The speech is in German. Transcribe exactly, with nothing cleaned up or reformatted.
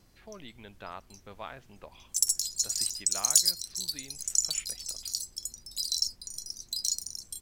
Die vorliegenden Daten beweisen doch, dass sich die Lage zusehends verschlechtert.